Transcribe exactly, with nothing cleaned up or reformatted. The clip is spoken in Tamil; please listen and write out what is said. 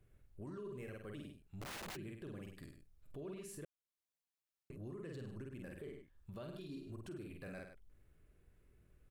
உள்ளூர் நேரப்படி மூன்று எட்டு மணிக்கு போலீஸ் ஒரு டஜன் உறுப்பினர்கள் வங்கியை முற்றுகையிட்டனர்.